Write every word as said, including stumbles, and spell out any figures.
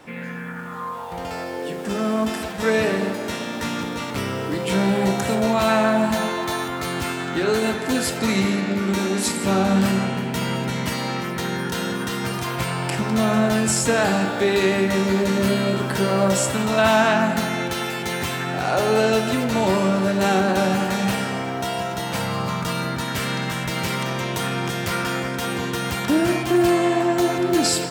You broke the bread, we drank the wine. Your lip was bleeding, but it was fine. Come on inside, babe, across the line. I love you more than I.